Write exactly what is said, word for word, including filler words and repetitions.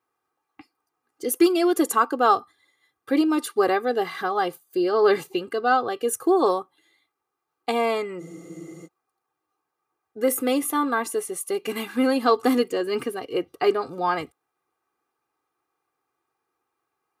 just being able to talk about pretty much whatever the hell I feel or think about, like, is cool. And this may sound narcissistic, and I really hope that it doesn't, because I it, I don't want it